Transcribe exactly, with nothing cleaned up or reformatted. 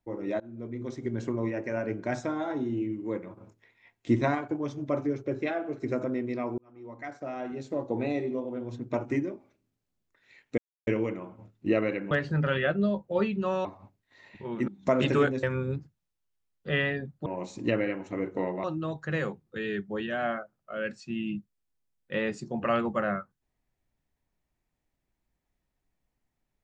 Bueno, ya el domingo sí que me suelo ya quedar en casa y bueno, quizá como es un partido especial, pues quizá también viene algún amigo a casa y eso, a comer y luego vemos el partido. Pero bueno, ya veremos. Pues en realidad no, hoy no. Y para ¿Y este tú, fin de em, eh, pues, semana, ya veremos a ver cómo va. no, no creo. Eh, voy a, a ver si, eh, si compro algo para,